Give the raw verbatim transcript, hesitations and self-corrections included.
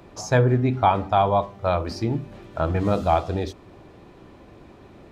සැවිරිදි කාන්තාවක් විසින් මෙම ඝාතනය